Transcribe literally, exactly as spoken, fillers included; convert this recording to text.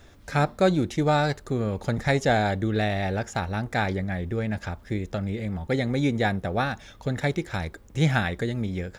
ครับก็อยู่ที่ว่าคือคนไข้จะดูแลรักษาร่างกายยังไงด้วยนะครับคือตอนนี้เองหมอก็ยังไม่ยืนยันแต่ว่าคนไข้ที่ขายที่หายก็ยังมีเยอะ